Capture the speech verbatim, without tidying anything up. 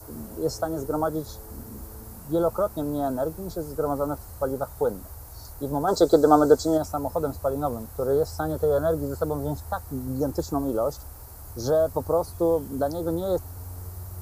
jest w stanie zgromadzić wielokrotnie mniej energii niż jest zgromadzone w paliwach płynnych. I w momencie, kiedy mamy do czynienia z samochodem spalinowym, który jest w stanie tej energii ze sobą wziąć tak gigantyczną ilość, że po prostu dla niego nie jest